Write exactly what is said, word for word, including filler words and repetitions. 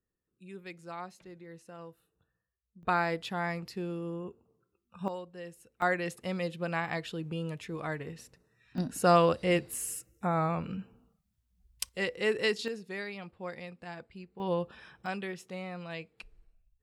you've exhausted yourself by trying to hold this artist image, but not actually being a true artist. Mm. So it's um, it, it it's just very important that people understand, like,